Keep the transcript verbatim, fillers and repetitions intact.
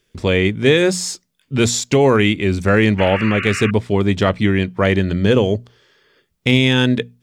play. This, the story is very involved. And like I said before, they drop you right in the middle. And